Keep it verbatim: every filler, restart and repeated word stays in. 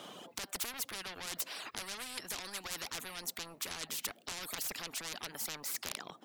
But the James Beard Awards are really the only way that everyone's being judged all across the country on the same scale.